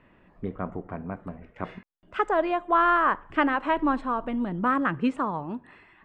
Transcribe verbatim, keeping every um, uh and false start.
มีความผูกพันมากมายครับถ้าจะเรียกว่าคณะแพทย์มช.เป็นเหมือนบ้านหลังที่สอง